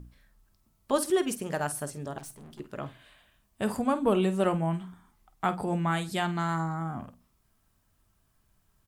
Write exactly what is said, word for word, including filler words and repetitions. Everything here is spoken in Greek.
Πώς βλέπεις την κατάσταση τώρα στην Κύπρο? Έχουμε πολύ δρόμο ακόμα για να